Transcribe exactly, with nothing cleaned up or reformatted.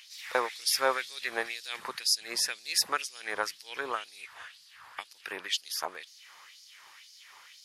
Evo, sve ove godine nijedan puta se nisam ni smrzla, ni razbolila, ni, a poprilični sam već.